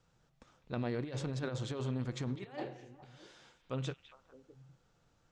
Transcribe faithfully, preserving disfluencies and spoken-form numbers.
La mayoría suelen ser asociados a una infección viral. Entonces,